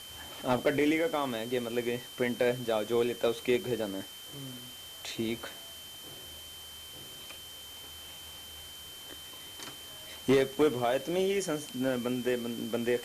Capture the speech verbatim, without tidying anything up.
आपका डेली का काम है कि मतलब कि प्रिंटर जाओ जो लेता है उसके घर जाना है? ठीक। ये पूरे भारत में ही बंदे बंदे